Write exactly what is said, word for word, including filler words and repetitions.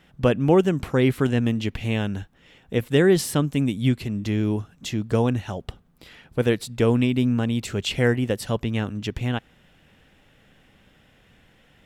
But more than pray for them in Japan, if there is something that you can do to go and help, whether it's donating money to a charity that's helping out in Japan,